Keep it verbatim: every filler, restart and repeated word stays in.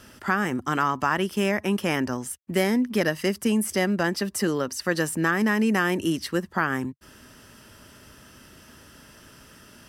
Prime on all body care and candles. Then get a fifteen-stem bunch of tulips for just nine ninety-nine each with Prime.